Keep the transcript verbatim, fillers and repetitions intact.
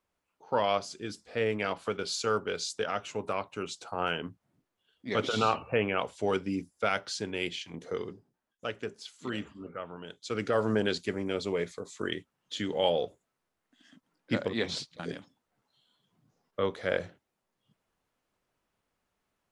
Cross is paying out for the service, the actual doctor's time, yes. but they're not paying out for the vaccination code. Like that's free yeah. from the government. So the government is giving those away for free to all people. Uh, yes, I know. Okay.